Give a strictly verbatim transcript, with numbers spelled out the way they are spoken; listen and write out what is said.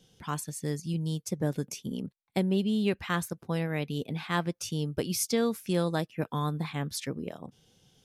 processes, you need to build a team. And maybe you're past the point already and have a team, but you still feel like you're on the hamster wheel.